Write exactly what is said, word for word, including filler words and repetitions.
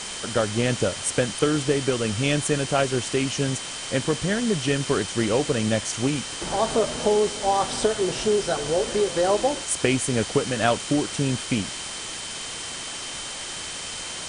Garganta spent Thursday building hand sanitizer stations and preparing the gym for its reopening next week. Also closed off certain machines that won't be available. Spacing equipment out fourteen feet.